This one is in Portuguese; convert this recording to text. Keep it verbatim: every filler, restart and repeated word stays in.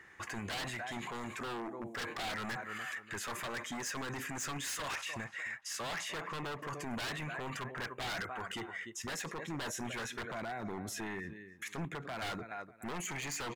oportunidade que encontrou o preparo, né? O pessoal fala que isso é uma definição de sorte, né? Sorte é quando a oportunidade encontra o preparo, porque se tivesse a oportunidade, se não tivesse preparado, ou você estando preparado, não surgisse a